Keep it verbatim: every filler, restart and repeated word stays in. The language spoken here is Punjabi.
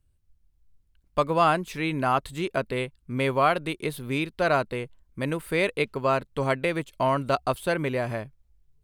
ਭਗਵਾਨ ਸ਼੍ਰੀ ਨਾਥਜੀ ਅਤੇ ਮੇਵਾੜ ਦੀ ਇਸ ਵੀਰ ਧਰਾ ਤੇ ਮੈਨੂੰ ਫਿਰ ਇੱਕ ਵਾਰ ਤੁਹਾਡੇ ਵਿੱਚ ਆਉਣ ਦਾ ਅਵਸਰ ਮਿਲਿਆ ਹੈ।